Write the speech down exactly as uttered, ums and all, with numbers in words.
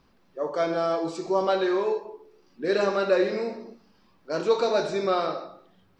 yaukana usiku wa maleo lera hamanda inu garjoka bazima